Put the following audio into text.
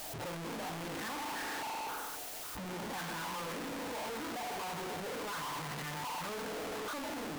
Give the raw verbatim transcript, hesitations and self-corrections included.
còn những bạn người khác những bạn nào mới có lúc đại vào việc hiệu quả hơn không đủ